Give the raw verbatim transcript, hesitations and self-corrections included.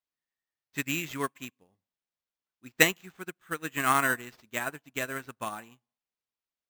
To these your people, we thank you for the privilege and honor it is to gather together as a body